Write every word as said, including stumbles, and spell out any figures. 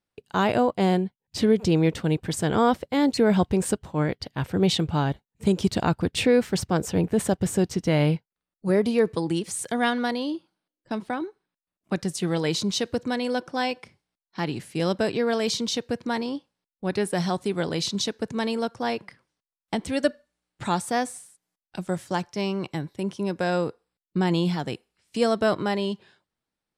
I O N to redeem your twenty percent off, and you are helping support Affirmation Pod. Thank you to AquaTrue for sponsoring this episode today. Where do your beliefs around money come from? What does your relationship with money look like? How do you feel about your relationship with money? What does a healthy relationship with money look like? And through the process of reflecting and thinking about money, how they feel about money,